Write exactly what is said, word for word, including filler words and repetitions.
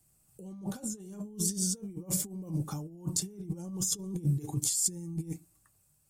Omukazi eyabuuzizza bye bafumba mu kawooteri baamusongedde ku kisenge.